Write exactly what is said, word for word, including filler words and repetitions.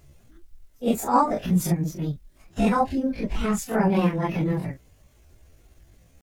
It's all that concerns me, to help you to pass for a man like another.